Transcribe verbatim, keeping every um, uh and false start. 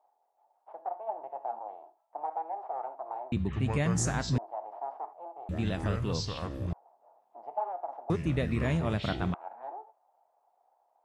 Seperti yang diketahui, kematangan seorang pemain dibuktikan saat mencari sosok inti di level klub. Jika hal tersebut tidak diraih oleh Pratama